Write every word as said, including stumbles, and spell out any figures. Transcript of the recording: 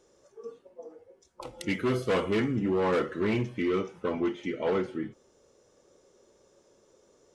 Because for him you are a green field from which he always returns.